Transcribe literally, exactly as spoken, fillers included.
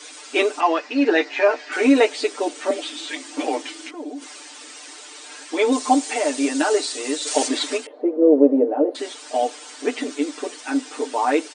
In our e-lecture, Pre-Lexical Processing Part two, we will compare the analysis of the speech signal with the analysis of written input and provide